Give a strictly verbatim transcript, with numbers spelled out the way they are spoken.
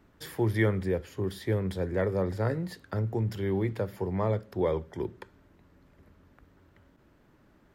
Les fusions i absorcions al llarg dels anys han contribuït a formar l'actual club.